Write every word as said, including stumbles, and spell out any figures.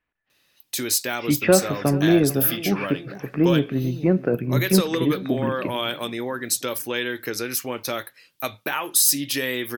to establish themselves as the feature running back. But I'll get to a little bit more on, on the Oregon stuff later, because I just want to talk about C J